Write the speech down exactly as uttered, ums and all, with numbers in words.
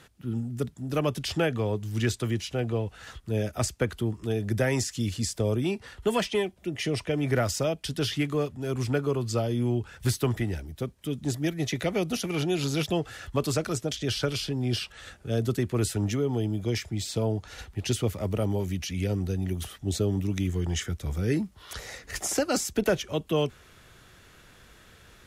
dramatycznego, dwudziestowiecznego aspektu gdańskiej historii, no właśnie książkami Grassa, czy też jego różnego rodzaju wystąpieniami. To, to niezmiernie ciekawe. Odnoszę wrażenie, że zresztą ma to zakres znacznie szerszy niż do tej pory sądziłem. Moimi gośćmi są Mieczysław Abramowicz i Jan Daniluk z Muzeum drugiej Wojny Światowej. Chcę was spytać o to,